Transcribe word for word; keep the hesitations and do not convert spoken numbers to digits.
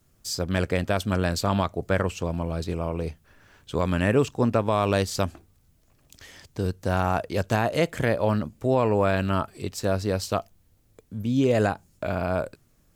Se melkein täsmälleen sama kuin perussuomalaisilla oli Suomen eduskuntavaaleissa. Tota, ja tämä E C R E on puolueena itse asiassa vielä äh,